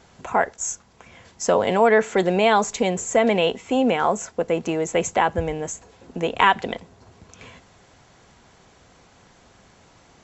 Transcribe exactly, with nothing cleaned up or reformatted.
parts. So in order for the males to inseminate females, what they do is they stab them in the, the abdomen.